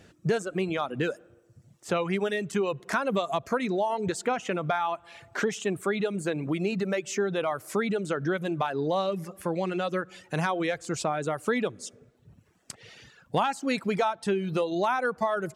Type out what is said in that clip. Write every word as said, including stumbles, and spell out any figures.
doesn't mean you ought to do it. So he went into a kind of a, a pretty long discussion about Christian freedoms, and we need to make sure that our freedoms are driven by love for one another and how we exercise our freedoms. Last week we got to the latter part of